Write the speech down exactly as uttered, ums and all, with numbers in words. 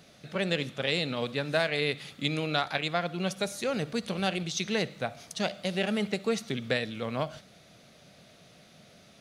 prendere il treno, di andare in una, arrivare ad una stazione e poi tornare in bicicletta. Cioè è veramente questo il bello, no?